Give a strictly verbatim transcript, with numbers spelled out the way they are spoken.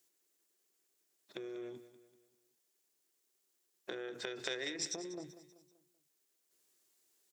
آه، آه، تا تا ايه استنى.